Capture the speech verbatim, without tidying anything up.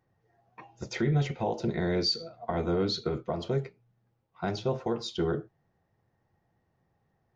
The three metropolitan areas are those of Brunswick, Hinesville-Fort Stewart.